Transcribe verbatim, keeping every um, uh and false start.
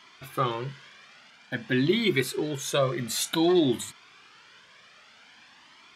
phone. I believe it's also installed